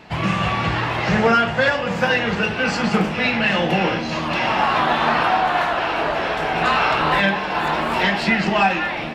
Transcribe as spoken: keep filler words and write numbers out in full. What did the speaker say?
See, what I failed to tell you is that this is a female horse. And, and she's like,